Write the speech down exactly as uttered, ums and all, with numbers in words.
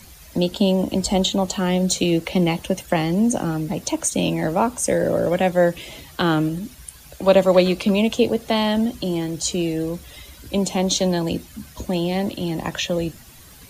making intentional time to connect with friends um, by texting or Voxer or whatever, um, whatever way you communicate with them, and to intentionally plan and actually